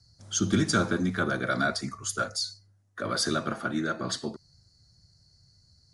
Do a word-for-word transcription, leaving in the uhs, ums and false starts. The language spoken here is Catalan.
S'utilitza la tècnica de granats incrustats, que va ser la preferida pels pobles.